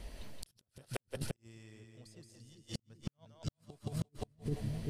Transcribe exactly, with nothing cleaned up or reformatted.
Et on sait aussi maintenant, il faut, faut, faut